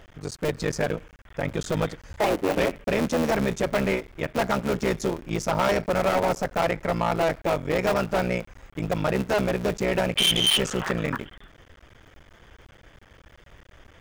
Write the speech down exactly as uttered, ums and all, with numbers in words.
Spare చేశారు. Thank you so much. Premchand గారు మీరు చెప్పండి, ఎట్లా కంక్లూడ్ చేయొచ్చు ఈ సహాయ పునరావాస కార్యక్రమాల యొక్క వేగవంతాన్ని ఇంకా మరింత మెరుగ్గా చేయడానికి మీరు ఇచ్చే సూచనలు ఏంటి?